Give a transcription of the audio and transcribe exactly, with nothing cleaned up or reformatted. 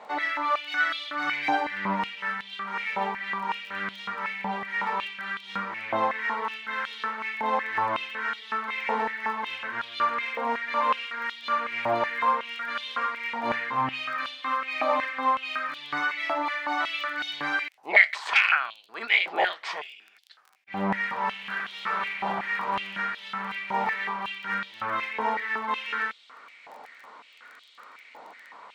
Next time we make milkshakes.